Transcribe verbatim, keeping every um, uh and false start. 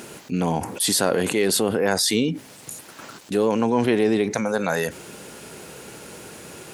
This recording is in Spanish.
No, si sabes que eso es así, yo no confiaría directamente en nadie.